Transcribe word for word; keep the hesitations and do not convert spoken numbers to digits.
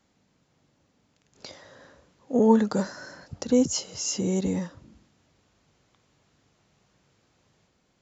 ольга третья серия